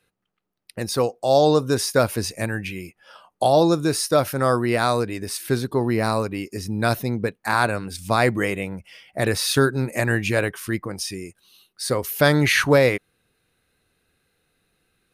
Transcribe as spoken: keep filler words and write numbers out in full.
And so all of this stuff is energy. All of this stuff in our reality, this physical reality, is nothing but atoms vibrating at a certain energetic frequency. So feng shui